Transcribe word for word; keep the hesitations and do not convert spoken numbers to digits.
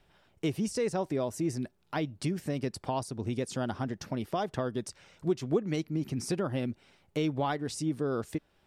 If he stays healthy all season, I do think it's possible he gets around one hundred twenty-five targets, which would make me consider him a wide receiver or